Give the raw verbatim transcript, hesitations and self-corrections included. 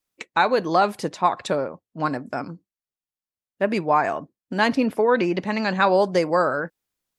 I would love to talk to one of them. That'd be wild. nineteen forty, depending on how old they were.